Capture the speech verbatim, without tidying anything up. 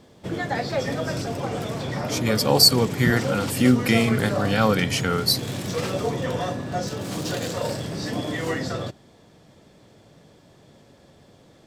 She has also appeared on a few game and reality shows.